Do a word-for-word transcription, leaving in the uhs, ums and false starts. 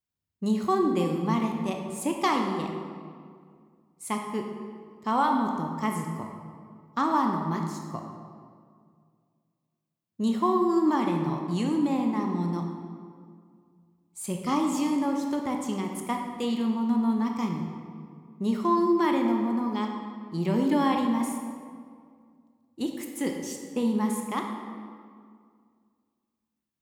日本で生まれて世界へ。作川本和子、阿波野真紀子。日本生まれの有名なもの。世界中の人たちが使っているものの中に、日本生まれのものがいろいろあります。いくつ知っていますか？